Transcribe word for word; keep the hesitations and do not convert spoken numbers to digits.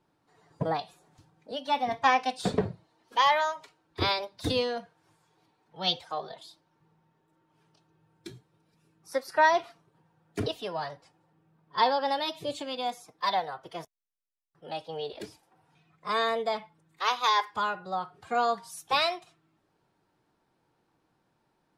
Nice. You get in a package barrel and two weight holders. Subscribe if you want. I will gonna make future videos. I don't know, because I'm making videos. And uh, I have PowerBlock Pro stand.